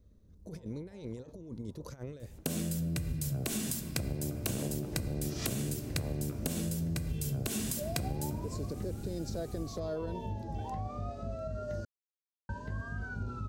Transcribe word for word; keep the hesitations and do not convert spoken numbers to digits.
กูเห็นมึงนั่งอย่างนี้แล้วกูหงุดหงิดทุกครั้งเลยThis is the fifteen second siren